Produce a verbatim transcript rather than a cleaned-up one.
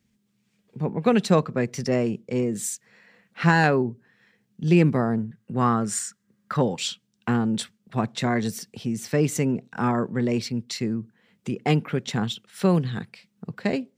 what we're going to talk about today is how Liam Byrne was caught and what charges he's facing are relating to the EncroChat phone hack. Okay?